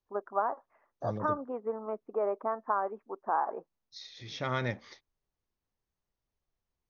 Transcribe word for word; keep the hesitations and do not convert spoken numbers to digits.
var. Anladım. Tam gezilmesi gereken tarih bu tarih. Ş- Şahane.